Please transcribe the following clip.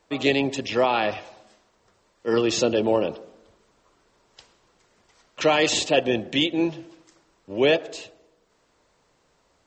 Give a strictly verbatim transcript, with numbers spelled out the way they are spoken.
beginning to dry early Sunday morning. Christ had been beaten, whipped,